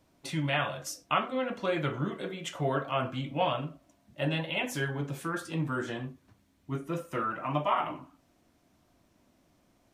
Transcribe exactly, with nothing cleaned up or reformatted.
two mallets. I'm going to play the root of each chord on beat one and then answer with the first inversion with the third on the bottom.